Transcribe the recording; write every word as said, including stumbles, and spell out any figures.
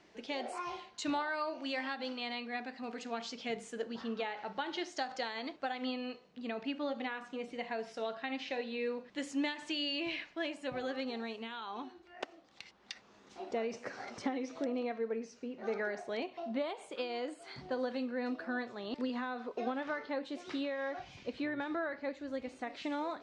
the kids. Tomorrow we are having Nana and Grandpa come over to watch the kids so that we can get a bunch of stuff done. But I mean, you know, people have been asking to see the house, so I'll kind of show you this messy place that we're living in right now. Daddy's, Daddy's cleaning everybody's feet vigorously. This is the living room currently. We have one of our couches here. If you remember, our couch was like a sectional